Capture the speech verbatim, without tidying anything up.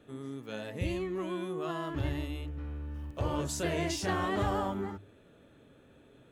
Uvahimru amen. Osei shalom.